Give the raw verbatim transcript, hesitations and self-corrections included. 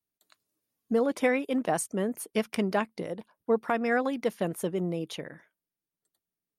Military investments, if conducted, were primarily defensive in nature.